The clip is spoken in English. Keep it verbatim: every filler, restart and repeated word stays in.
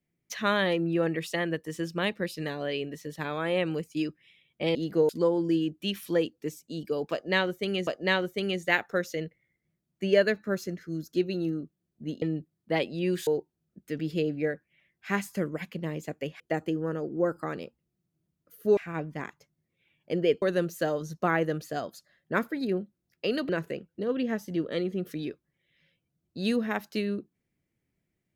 time you understand that this is my personality and this is how I am with you, and ego slowly deflate this ego. But now the thing is, but now the thing is that person, the other person who's giving you the in that you so the behavior has to recognize that they that they want to work on it for have that, and they for themselves by themselves, not for you. Ain't no nothing. Nobody has to do anything for you. You have to